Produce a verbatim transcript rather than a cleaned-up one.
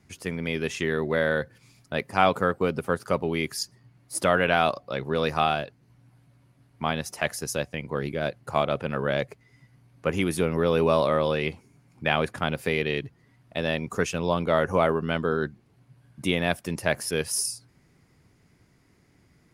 interesting to me this year where like Kyle Kirkwood, the first couple weeks started out like really hot, minus Texas, I think, where he got caught up in a wreck, but he was doing really well early. Now he's kind of faded. And then Christian Lundgaard, who I remember D N F'd in Texas